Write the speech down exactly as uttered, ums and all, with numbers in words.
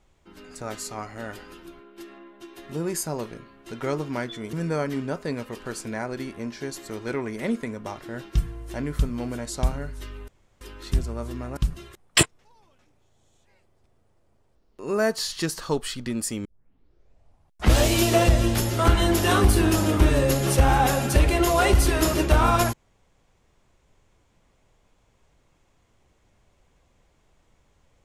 until I saw her. Lily Sullivan, the girl of my dreams. Even though I knew nothing of her personality, interests, or literally anything about her, I knew from the moment I saw her, she was the love of my life. Let's just hope she didn't see me. Lady, running down to the riptide, taken away to the dark.